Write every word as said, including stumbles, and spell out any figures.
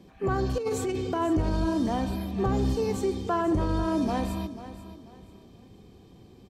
Monkeys eat bananas, monkeys eat bananas.